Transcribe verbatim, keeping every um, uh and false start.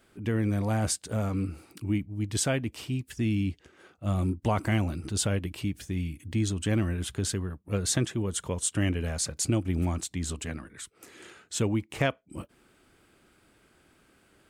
during the last, um, we, we decided to keep the um, Block Island, decided to keep the diesel generators because they were essentially what's called stranded assets. Nobody wants diesel generators. So we kept